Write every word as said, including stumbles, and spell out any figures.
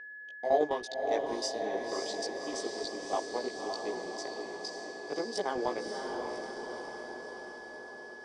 almost every single verse is a piece of wisdom about what it means to make sentiments. But the reason I wanted